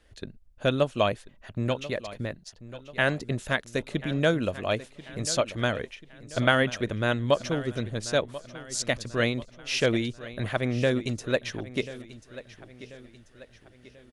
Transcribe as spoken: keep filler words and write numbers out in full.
Her love life had not yet commenced, and in fact there could be no love life in such a marriage, a marriage with a man much older than herself, scatterbrained, showy, and having no intellectual gift.